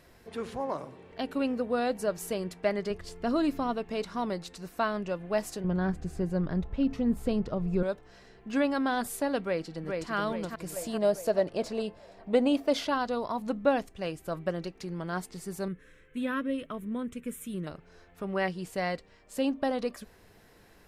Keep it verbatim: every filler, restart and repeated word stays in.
to follow. Echoing the words of Saint Benedict, the Holy Father paid homage to the founder of Western monasticism and patron saint of Europe during a mass celebrated in the town of Cassino, southern Italy, beneath the shadow of the birthplace of Benedictine monasticism, the Abbey of Monte Cassino, from where he said, Saint Benedict's